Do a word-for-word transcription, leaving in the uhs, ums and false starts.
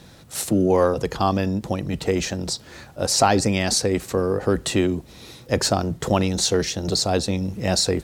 for the common point mutations, a sizing assay for H E R two exon twenty insertions, a sizing assay